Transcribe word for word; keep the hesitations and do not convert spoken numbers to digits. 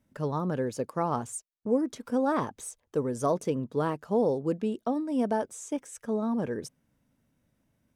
kilometers across, were to collapse, the resulting black hole would be only about six kilometers.